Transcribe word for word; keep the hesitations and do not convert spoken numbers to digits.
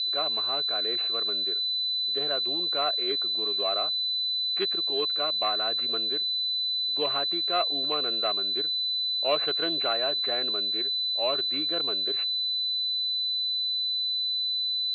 کا مہاکالیشور مندر، دہرادون کا ایک گرودوارا، چترکوٹ کا بالاجی مندر، گوہاٹی کا اومانندا مندر اور شترنجایا جین مندر اور دیگر مندر